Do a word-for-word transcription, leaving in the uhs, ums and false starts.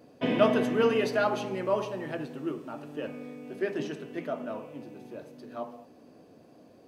Note that's really establishing the emotion in your head is the root, not the fifth. The fifth is just a pickup note into the fifth to help